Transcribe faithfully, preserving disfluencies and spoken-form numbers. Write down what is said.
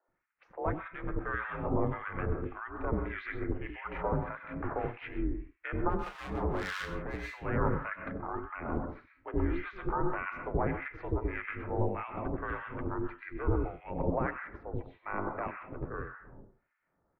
Select new material in the logo image and group them using the keyboard shortcut control G. Invert the view layer to change the layer effect to group mask. When used as a group mask, the white pixels in the image will allow the material in the group to be visible, while the black pixels will mask out the material.